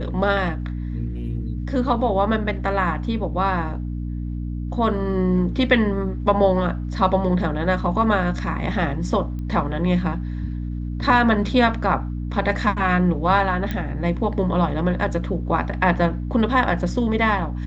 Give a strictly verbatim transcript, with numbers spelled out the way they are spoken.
เยอะมาก อืมคือเขาบอกว่ามันเป็นตลาดที่บอกว่าคนที่เป็นประมงอ่ะชาวประมงแถวนั้นนะเขาก็มาขายอาหารสดแถวนั้นไงคะถ้ามันเทียบกับภัตตาคารหรือว่าร้านอาหารอะไรพวกมุมอร่อยแล้วมันอาจจะถูกกว่าแต่อาจจะคุณภาพอาจจะสู้ไม่ได้หรอก